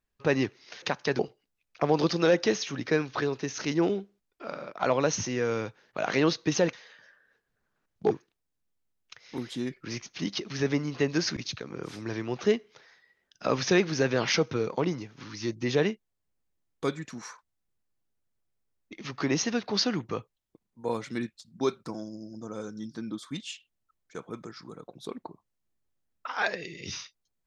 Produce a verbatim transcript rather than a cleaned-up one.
panier. Carte cadeau. Bon. Avant de retourner à la caisse, je voulais quand même vous présenter ce rayon. Euh, alors là, c'est euh, voilà, rayon spécial. Bon. Ok. Je vous explique. Vous avez une Nintendo Switch, comme euh, vous me l'avez montré. Euh, vous savez que vous avez un shop euh, en ligne. Vous y êtes déjà allé? Pas du tout. Vous connaissez votre console ou pas? Bah, je mets les petites boîtes dans, dans la Nintendo Switch. Puis après, bah, je joue à la console, quoi. Ah, et...